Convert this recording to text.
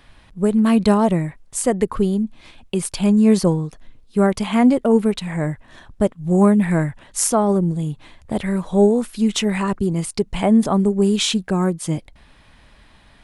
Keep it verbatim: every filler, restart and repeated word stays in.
"When my daughter," said the queen, "is ten years old, you are to hand it over to her, but warn her solemnly that her whole future happiness depends on the way she guards it."